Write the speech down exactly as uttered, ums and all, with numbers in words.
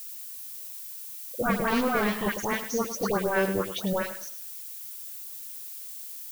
When one life has access to the word which connects,